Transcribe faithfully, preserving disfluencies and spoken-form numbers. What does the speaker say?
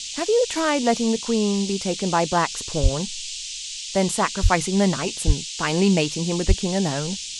Have you tried letting the queen be taken by Black's pawn, then sacrificing the knights and finally mating him with the king alone?